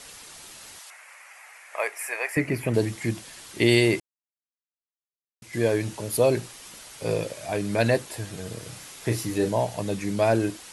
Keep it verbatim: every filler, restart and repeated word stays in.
Ouais, c'est vrai que c'est question d'habitude. Et tu as une console, euh, à une manette, euh, précisément, on a du mal